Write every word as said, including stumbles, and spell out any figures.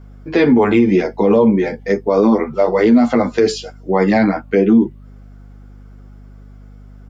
Presente en Bolivia, Colombia, Ecuador, la Guayana Francesa, Guayana, Perú.